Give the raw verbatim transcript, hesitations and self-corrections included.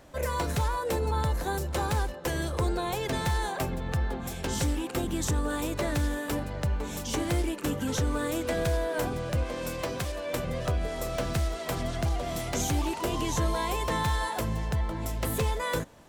Раханың маған қатты ұнайды. Жүрек неге жылайды, жүрек неге жылайды, жүрек неге жылайды.